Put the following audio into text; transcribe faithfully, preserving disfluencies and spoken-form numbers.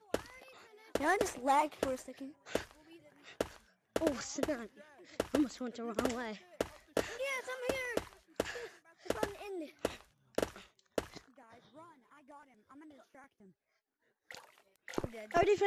Now I just lagged for a second. Oh, snap. I almost went the wrong way. Yes, I'm here. Run in. Guys, run. I got him. I'm gonna distract him. I'm dead.